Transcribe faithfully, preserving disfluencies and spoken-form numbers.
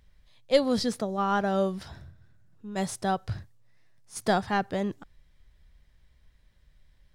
it was just a lot of messed up stuff happened.